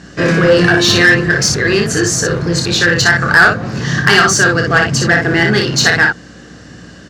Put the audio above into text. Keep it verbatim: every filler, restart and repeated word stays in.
way of sharing her experiences, so please be sure to check her out. I also would like to recommend that you check out